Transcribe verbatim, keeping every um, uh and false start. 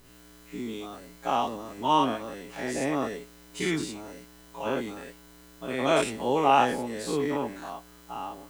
去教我哋提醒我哋挑戰我哋改變我哋，我有時好賴放蘇東球啊！